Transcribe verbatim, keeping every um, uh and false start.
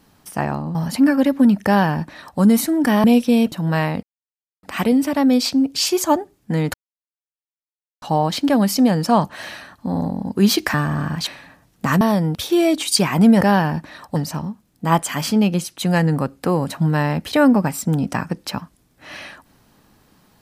있어요. 어, 생각을 해보니까 어느 순간 남에게 정말 다른 사람의 시, 시선을 더 신경을 쓰면서 어, 의식하 나만 피해주지 않으면가 오면서 나 자신에게 집중하는 것도 정말 필요한 것 같습니다. 그렇죠?